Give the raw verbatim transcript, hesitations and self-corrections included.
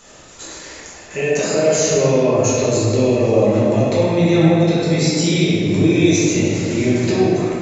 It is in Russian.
Это хорошо, что здорово, но потом меня могут отвести, вылезти, YouTube.